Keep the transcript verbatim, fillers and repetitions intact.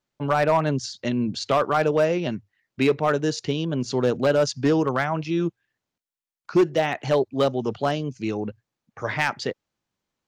right on and and start right away and be a part of this team and sort of let us build around you? Could that help level the playing field? Perhaps it